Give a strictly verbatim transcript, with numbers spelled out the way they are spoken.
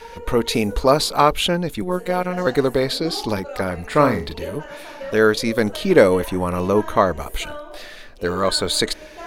a Protein Plus option if you work out on a regular basis, like I'm trying to do. There's even keto if you want a low-carb option. There are also six